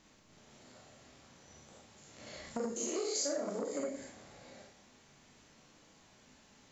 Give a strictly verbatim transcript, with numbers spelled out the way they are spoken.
Обучаюсь, все работает.